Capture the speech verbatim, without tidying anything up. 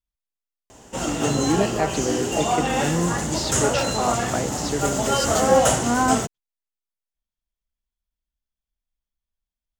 When the unit activated, it could only be switched off by inserting this key.